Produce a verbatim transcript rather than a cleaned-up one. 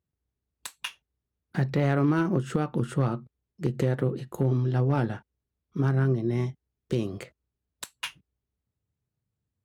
Atero ma ocwak ocwak kiketo i kom lawala ma rangine pink.